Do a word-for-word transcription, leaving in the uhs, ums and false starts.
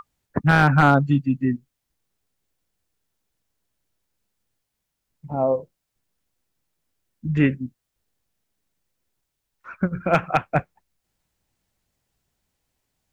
हाँ हाँ जी जी जी। हाँ जी जी।